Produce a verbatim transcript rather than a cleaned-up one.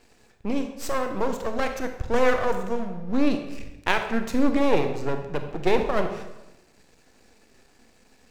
Nissan Most Electric Player of the Week after two games. The, the game on